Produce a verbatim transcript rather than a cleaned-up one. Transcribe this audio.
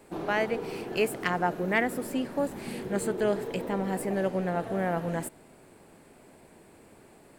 padres es a vacunar a sus hijos. Nosotros estamos haciéndolo con una vacuna, una vacunación